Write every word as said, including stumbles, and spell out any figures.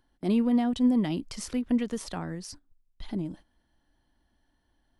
Then he went out in the night to sleep under the stars, penniless.